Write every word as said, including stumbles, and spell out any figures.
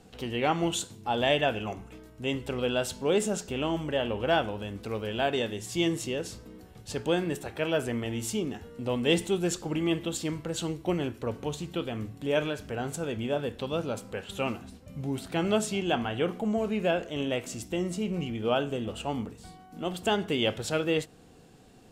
que llegamos a la era del hombre. Dentro de las proezas que el hombre ha logrado dentro del área de ciencias, se pueden destacar las de medicina, donde estos descubrimientos siempre son con el propósito de ampliar la esperanza de vida de todas las personas, buscando así la mayor comodidad en la existencia individual de los hombres. No obstante, y a pesar de esto,